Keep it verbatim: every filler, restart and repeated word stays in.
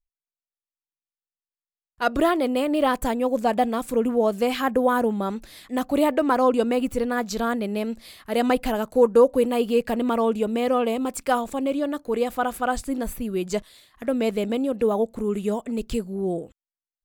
Mbura nene nĩ ratanywo gũthandana bũrũri wothe handũ warũma, na kũrĩa andũ marorio megitĩre na njĩra nene. Arĩa maikaraga kũndũ kwĩna igĩka nĩ marorio merore matikahobanĩrio na kũrĩa barabara ciĩna sewage, andũ metheme nĩ ũndũ wa gũkururio nĩ kĩguũ.